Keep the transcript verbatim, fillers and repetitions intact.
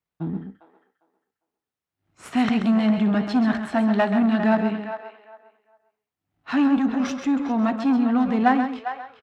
Zer eginen du matin hartzain laguna gabe? Hain du gustuko matin lo delaik,